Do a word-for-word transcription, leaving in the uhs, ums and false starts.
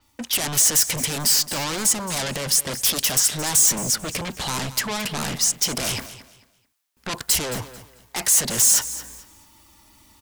Genesis contains stories and narratives that teach us lessons we can apply to our lives today. Book two, Exodus.